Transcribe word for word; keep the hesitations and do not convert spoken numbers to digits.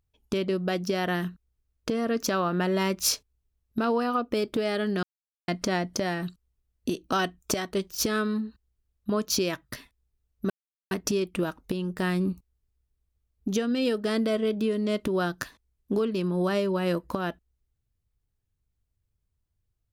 tedo bajara tero cawa malac ma weko pe twero nongo ata ata i ot cato cam mucek ma tye twak piny kany. Jo me Uganda Radio Network gulimo wa i Waya Okot.